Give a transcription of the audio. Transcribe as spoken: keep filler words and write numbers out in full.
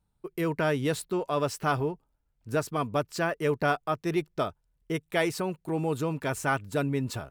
एउटा यस्तो अवस्था हो जसमा बच्चा एउटा अतिरिक्त एक्काइसौँ क्रोमोजोमका साथ जन्मिन्छ।